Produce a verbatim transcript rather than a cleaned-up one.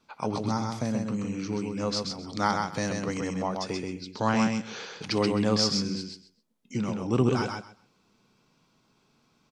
I was not a fan of bringing Jordy Nelson. I was not a fan of bringing in Martavis Bryant. Jordy Nelson is, you know, a little bit. I,